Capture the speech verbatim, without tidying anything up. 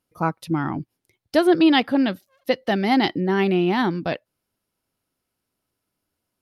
o'clock tomorrow. Doesn't mean I couldn't have fit them in at nine a.m., but